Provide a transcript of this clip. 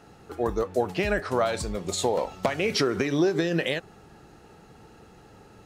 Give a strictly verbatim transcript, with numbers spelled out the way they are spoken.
or the organic horizon of the soil. By nature, they live in and